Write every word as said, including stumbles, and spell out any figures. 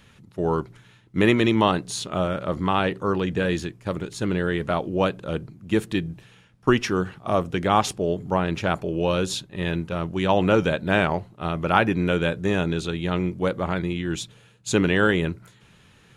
for many, many months uh, of my early days at Covenant Seminary about what a gifted preacher of the gospel Bryan Chapell was, and uh, we all know that now, uh, but I didn't know that then as a young, wet-behind-the-ears seminarian.